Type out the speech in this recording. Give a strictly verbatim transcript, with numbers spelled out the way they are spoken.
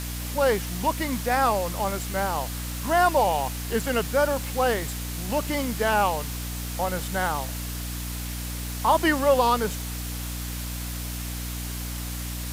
place looking down on us now. Grandma is in a better place looking down on us now. I'll be real honest